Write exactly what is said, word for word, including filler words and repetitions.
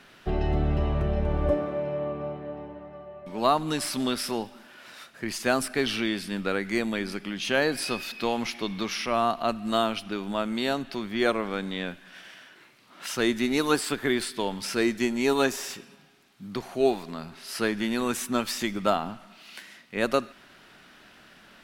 Главный смысл христианской жизни, дорогие мои, заключается в том, что душа однажды в момент уверования соединилась со Христом, соединилась духовно, соединилась навсегда. И этот